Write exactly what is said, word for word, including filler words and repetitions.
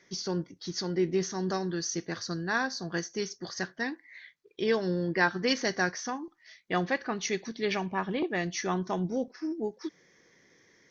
qui sont, qui sont des descendants de ces personnes-là, sont restés pour certains, et ont gardé cet accent. Et en fait, quand tu écoutes les gens parler, ben, tu entends beaucoup, beaucoup